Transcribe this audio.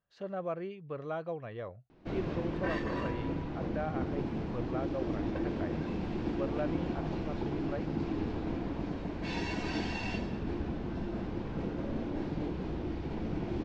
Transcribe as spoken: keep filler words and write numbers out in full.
सोनाबारि बोरला गावनायाव, तीरखौ सरासनस्रायै आगदा आखाइनि बोरला गावग्रानि थाखाय बोरलानि आगसि फारसेनिफ्राय बुयो।